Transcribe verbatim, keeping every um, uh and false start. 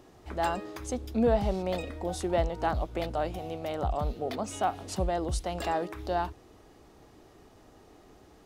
Sitten myöhemmin, kun syvennytään opintoihin, niin meillä on muun muassa sovellusten käyttöä.